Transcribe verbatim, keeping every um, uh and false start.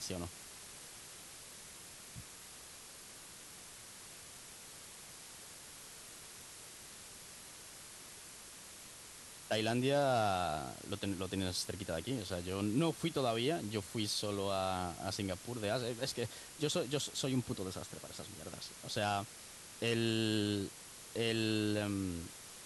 ¿Sí o no? Tailandia lo, ten, lo tienes cerquita de aquí. O sea, yo no fui todavía. Yo fui solo a, a Singapur de Asia. Es que yo soy, yo soy un puto desastre para esas mierdas. O sea, el... el um,